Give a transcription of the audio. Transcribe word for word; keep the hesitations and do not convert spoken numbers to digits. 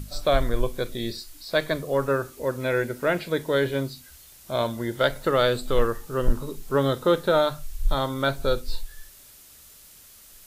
Last time we looked at these second order ordinary differential equations. Um, we vectorized our Runge-Kutta um, method